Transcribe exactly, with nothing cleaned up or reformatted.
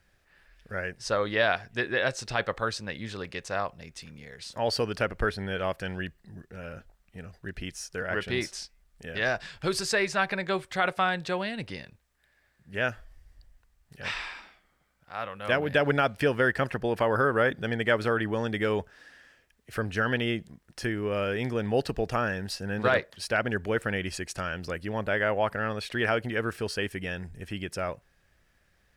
Right. So, yeah, th- that's the type of person that usually gets out in eighteen years. Also the type of person that often, re- uh, you know, repeats their actions. Repeats. Yeah. Yeah. Who's to say he's not going to go try to find Joanne again? Yeah. Yeah. I don't know. That man. would that would not feel very comfortable if I were her, right? I mean, the guy was already willing to go from Germany to uh, England multiple times and ended right. up stabbing your boyfriend eighty-six times. Like, you want that guy walking around on the street? How can you ever feel safe again if he gets out?